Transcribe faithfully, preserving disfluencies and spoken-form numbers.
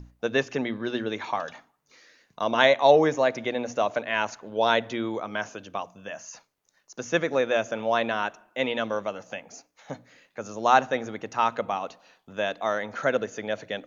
that this can be really, really hard. Um, I always like to get into stuff and ask, why do a message about this? Specifically this, and why not any number of other things? Because there's a lot of things that we could talk about that are incredibly significant